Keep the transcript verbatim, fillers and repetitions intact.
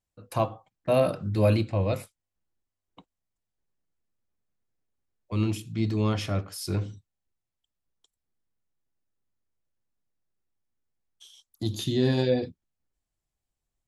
Tap'ta Dua Lipa var. Onun Bir Duman şarkısı. İkiye